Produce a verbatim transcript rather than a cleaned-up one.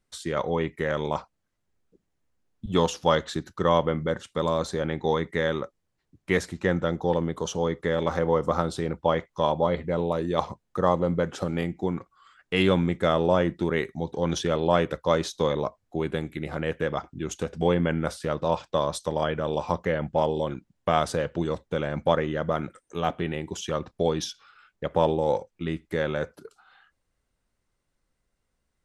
oikealla, jos vaikka sitten Gravenbergs pelaa siellä niin oikealla keskikentän kolmikos oikealla, he voi vähän siinä paikkaa vaihdella, ja Gravenbergs on niin kuin, ei ole mikään laituri, mutta on siellä laitakaistoilla kuitenkin ihan etevä, just että voi mennä sieltä ahtaasta laidalla, hakeen pallon, pääsee pujotteleen pari jäbän läpi niin kuin sieltä pois ja palloa liikkeelle, että